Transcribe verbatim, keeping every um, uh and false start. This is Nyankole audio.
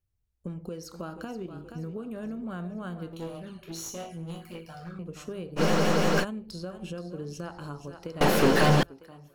Omu kwezi kwa kabiri nibwo nyowe n'omwami wange twine nituhisya emyaka etaano omu bushwere kandi tuza kujaguriza aha hoteri Africana.